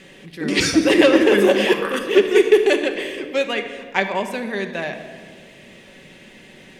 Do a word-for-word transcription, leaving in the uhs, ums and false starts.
Drew. But like, I've also heard that